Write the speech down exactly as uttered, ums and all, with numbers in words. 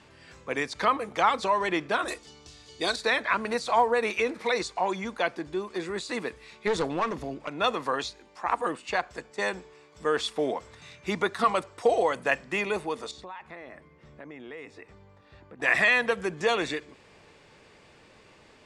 But it's coming. God's already done it. You understand? I mean, it's already in place. All you got to do is receive it. Here's a wonderful, another verse, Proverbs chapter ten, verse four. He becometh poor that dealeth with a slack hand. I mean, lazy. But the hand of the diligent